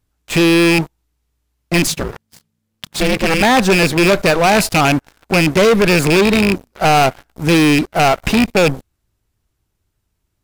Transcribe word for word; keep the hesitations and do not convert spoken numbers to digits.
two instruments. So you can imagine, as we looked at last time, when David is leading uh, the uh, people